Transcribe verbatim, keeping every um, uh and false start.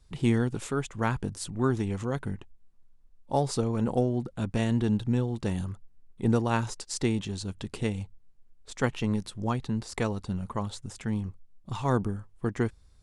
Here the first rapids worthy of record. Also an old abandoned mill dam, in the last stages of decay, stretching its whitened skeleton across the stream, a harbor for drift